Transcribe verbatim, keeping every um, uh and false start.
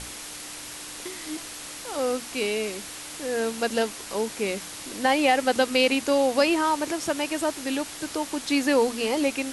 Okay. अ, मतलब okay. नहीं यार, मतलब मेरी तो वही, हाँ मतलब समय के साथ विलुप्त तो कुछ चीज़ें हो गई हैं, लेकिन